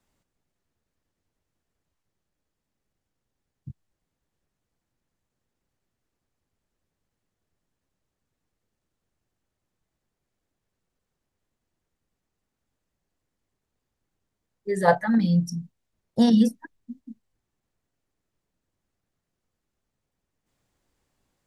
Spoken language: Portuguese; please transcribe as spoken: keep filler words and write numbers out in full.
Exatamente. E isso